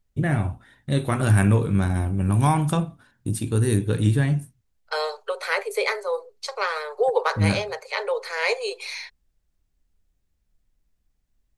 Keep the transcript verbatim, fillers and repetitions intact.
Thế nào? Ê, quán ở Hà Nội mà mà nó ngon không? Thì chị có thể gợi ý cho anh. Ờ, đồ Thái thì dễ ăn rồi, chắc là gu của bạn gái Dạ. em là thích ăn đồ Thái thì